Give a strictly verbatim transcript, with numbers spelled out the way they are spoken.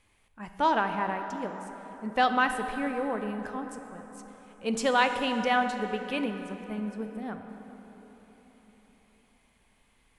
I thought I had ideals and felt my superiority in consequence, until I came down to the beginnings of things with them.